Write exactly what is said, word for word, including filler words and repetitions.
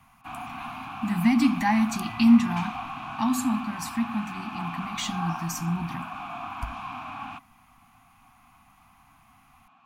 The Vedic deity Indra also occurs frequently in connection with the Samudra.